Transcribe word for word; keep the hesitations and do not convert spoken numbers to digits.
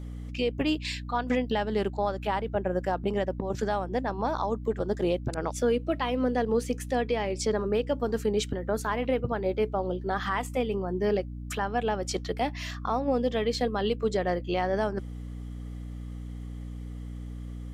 எப்படி confident level இருக்கும் அதை கேரி பண்றதுக்கு அப்படிங்கறத பொறுத்து தான் வந்து நம்ம அவுட்புட் வந்து கிரியேட் பண்ணணும். ஸோ இப்போ டைம் வந்து ஆல்மோஸ்ட் சிக்ஸ் தேர்ட்டி ஆயிடுச்சு. நம்ம மேக்கப் வந்து ஃபினிஷ் பண்ணிட்டோம். சாரி ட்ரைப் பண்ணிட்டு இப்போ அவங்களுக்கு நான் ஹேர் ஸ்டைலிங் வந்து லைக் ஃப்ளவர்லாம் வச்சுட்டு இருக்கேன். அவங்க வந்து ட்ரெடிஷனல் மல்லிப்பூ ஜடை இருக்கு இல்லையா, அதை தான் வந்து